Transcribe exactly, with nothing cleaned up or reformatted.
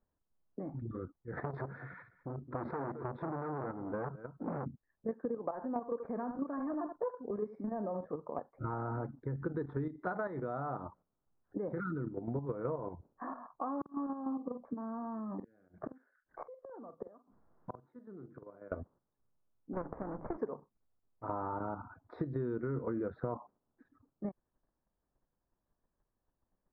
네. 벌써 삼십 년이라는데요? 네, 그리고 마지막으로 계란 후라이 하나 딱 올리시면 너무 좋을 것 같아요. 아, 근데 저희 딸아이가 네. 계란을 못 먹어요. 아, 그렇구나. 예. 그 치즈는 어때요? 어, 치즈는 좋아해요. 네, 저는 치즈로. 아, 치즈를 올려서? 네.